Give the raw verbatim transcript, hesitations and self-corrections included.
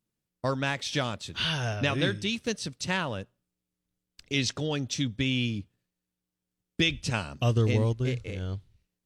or Max Johnson. Now, their defensive talent is going to be big time. Otherworldly, and, yeah.